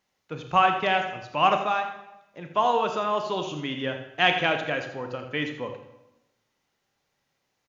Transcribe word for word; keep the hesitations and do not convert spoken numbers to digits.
the podcast on Spotify, and follow us on all social media at Couch Guy Sports on Facebook.